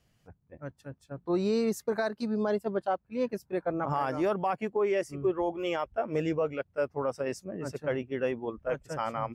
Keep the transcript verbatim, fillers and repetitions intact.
सकते हैं। अच्छा अच्छा, तो ये इस प्रकार की बीमारी से बचाव के लिए स्प्रे करना पड़ेगा? हाँ जी, और बाकी कोई ऐसी कोई रोग नहीं आता, मिलीबग लगता है थोड़ा सा इसमें, जैसे अच्छा। कड़ी कीड़ा ही बोलता है अच्छा, किसान आम